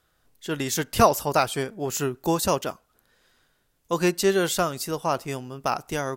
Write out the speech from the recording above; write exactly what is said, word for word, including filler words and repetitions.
这里是跳槽大学，我是郭校长。OK， 接着上一期的话题，我们把第二